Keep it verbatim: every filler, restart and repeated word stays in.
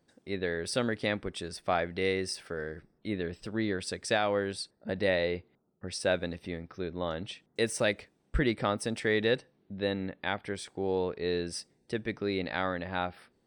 either summer camp, which is five days for either three or six hours a day, or seven if you include lunch. It's like pretty concentrated. Then after school is typically an hour and a half